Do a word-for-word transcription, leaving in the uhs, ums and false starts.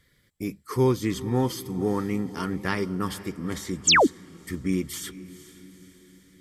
It causes most warning and diagnostic messages to be